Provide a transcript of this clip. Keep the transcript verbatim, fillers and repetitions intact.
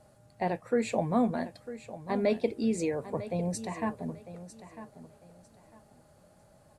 At a crucial moment, I make it easier for things to happen.